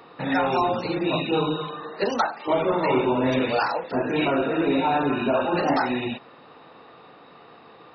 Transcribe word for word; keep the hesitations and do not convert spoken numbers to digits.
Cao môn Thị Mỹ Vương, kính bạch có chỗ này của mình lão chủ nhiệm, kính bạch